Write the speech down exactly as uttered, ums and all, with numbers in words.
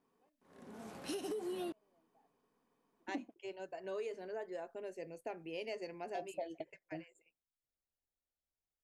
Ay, qué nota. No, y eso nos ayuda a conocernos también y a ser más amigos, ¿qué Excelente. te parece?